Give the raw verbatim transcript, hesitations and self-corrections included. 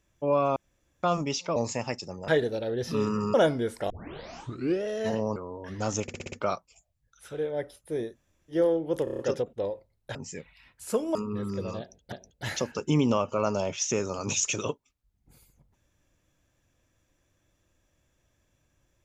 ここは、完備しか温泉入っちゃダメなの。入れたら嬉しい。そうなんですか。ええー。もう、なぜか。それはきつい。用語とかちょっと。なんですよ。そうなんですけどね。ちょっと意味のわからない不制度なんですけど。